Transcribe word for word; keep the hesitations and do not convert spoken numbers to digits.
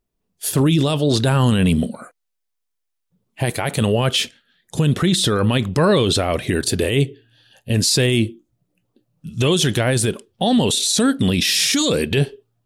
three levels down anymore. Heck, I can watch Quinn Priester or Mike Burrows out here today and say those are guys that almost certainly should